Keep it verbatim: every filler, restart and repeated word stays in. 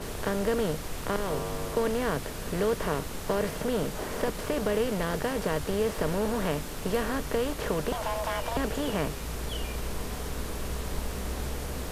अंगमी, आओ, कोन्याक, लोथा और स्मी सबसे बड़े नागा जातीय समूह हैं। यहाँ कई छोटी जनजातियाँ भी हैं।